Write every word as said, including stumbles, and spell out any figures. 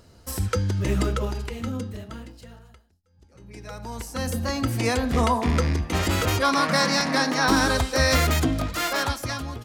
Mejor porque no te marchas. Olvidamos este infierno. Yo no quería engañarte.